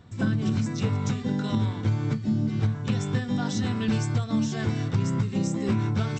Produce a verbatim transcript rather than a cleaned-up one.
Panie list dziewczynko, jestem waszym listonoszem. Listy, listy wam